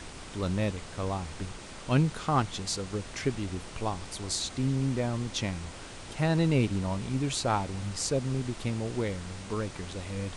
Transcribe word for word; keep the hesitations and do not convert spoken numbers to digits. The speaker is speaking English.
Planetic Calliope, unconscious of retributive plots, was steaming down the channel, cannonading on either side when he suddenly became aware of breakers ahead.